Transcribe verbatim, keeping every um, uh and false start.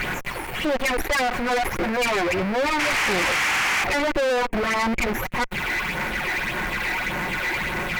He himself was very wonderful, and the old man and